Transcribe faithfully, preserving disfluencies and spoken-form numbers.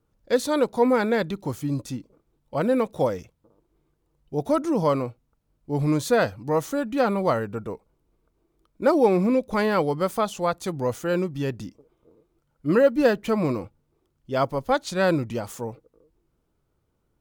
Esiane kɔm a na de Kofi nti, ɔne no kɔe. Wɔkoduru hɔ no, wohunu sɛ borɔfrɛ dua no ware dodo. Na wɔnhunu kwan a wɔbɛfa so ate borɔfrɛ no bi adi. Mmere bi a atwa mu no, Yarpapa kyerɛɛ no dua foro.